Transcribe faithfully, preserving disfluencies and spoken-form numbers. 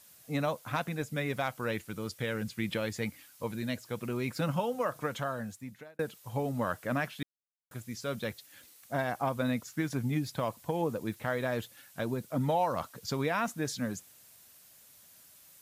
you know, happiness may evaporate for those parents rejoicing over the next couple of weeks when homework returns, the dreaded homework. And actually, because the subject uh, of an exclusive News Talk poll that we've carried out uh, with Amárach. So we asked listeners